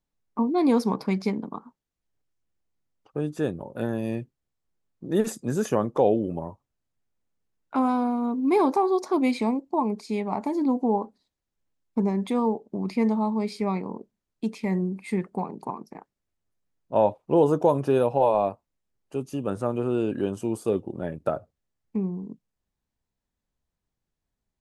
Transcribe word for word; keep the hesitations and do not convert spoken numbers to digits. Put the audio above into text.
哦，那你有什么推荐的吗？推荐哦，诶，你你是喜欢购物吗？呃，没有到时候特别喜欢逛街吧，但是如果可能就五天的话，会希望有一天去逛一逛这样。哦，如果是逛街的话，就基本上就是原宿涩谷那一带。嗯，